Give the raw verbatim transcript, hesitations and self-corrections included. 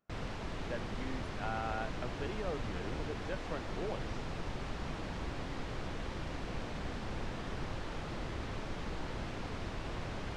that used uh, a video of you with a different voice.